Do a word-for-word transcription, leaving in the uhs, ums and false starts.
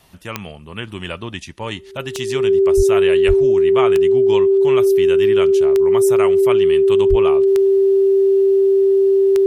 al mondo. Nel duemiladodici poi la decisione di passare a Yahoo, rivale di Google, con la sfida di rilanciarlo, ma sarà un fallimento dopo l'altro.